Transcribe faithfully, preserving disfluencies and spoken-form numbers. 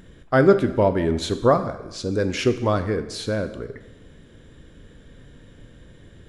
I looked at Bobby in surprise and then shook my head sadly.